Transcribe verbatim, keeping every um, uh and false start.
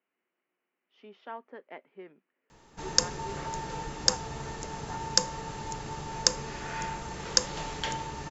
She shouted at him, demanding